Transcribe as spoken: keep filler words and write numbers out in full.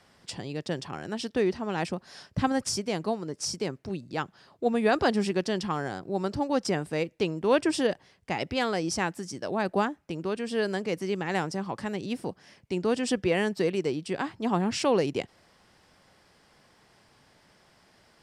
成一个正常人，但是对于他们来说，他们的起点跟我们的起点不一样。我们原本就是一个正常人，我们通过减肥顶多就是改变了一下自己的外观，顶多就是能给自己买两件好看的衣服，顶多就是别人嘴里的一句啊，你好像瘦了一点。